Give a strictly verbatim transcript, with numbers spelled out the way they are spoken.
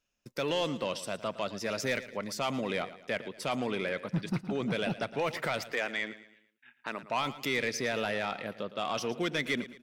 sitten Lontoossa ja tapasin siellä serkkuani Samulia, terkut Samulille, joka tietysti kuuntelee tätä podcastia, niin hän on pankkiiri siellä ja, ja tota, asuu kuitenkin